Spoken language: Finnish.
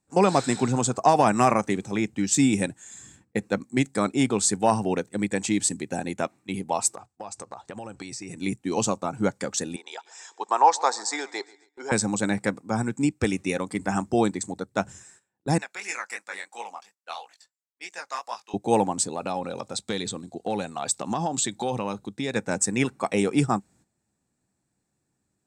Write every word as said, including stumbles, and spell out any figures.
molemmat niin kuin semmoiset avainnarratiivithan liittyy siihen, että mitkä on Eaglesin vahvuudet ja miten Chiefsin pitää niitä, niihin vasta, vastata. Ja molempiin siihen liittyy osaltaan hyökkäyksen linja. Mutta mä nostaisin silti yhden semmoisen ehkä vähän nyt nippelitiedonkin tähän pointiksi, mutta että lähinnä pelirakentajien kolmannet downit. Mitä tapahtuu kolmansilla downeilla tässä pelissä on niin kuin olennaista. Mahomesin kohdalla, kun tiedetään, että se nilkka ei ole ihan